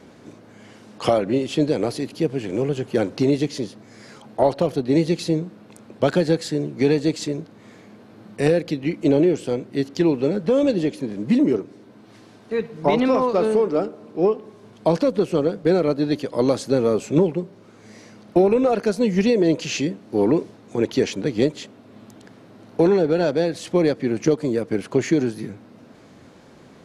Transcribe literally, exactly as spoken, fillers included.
Kalbin içinde nasıl etki yapacak? Ne olacak? Yani deneyeceksiniz. Altı hafta deneyeceksin, bakacaksın, göreceksin. Eğer ki inanıyorsan etkili olduğuna devam edeceksin dedim. Bilmiyorum. Evet, benim altı hafta o, sonra o altı hafta sonra beni aradı, dedi ki Allah sizden razı olsun. Ne oldu? Oğlunun arkasında yürüyemeyen kişi, oğlu on iki yaşında genç. Onunla beraber spor yapıyoruz, jogging yapıyoruz, koşuyoruz diyor.